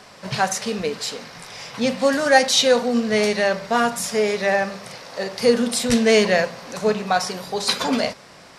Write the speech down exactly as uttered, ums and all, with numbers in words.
ընթացքի մեջ է։ Եվ բոլոր այդ շեղումները, բացերը, թերությունները, որի մասին խոսվում է,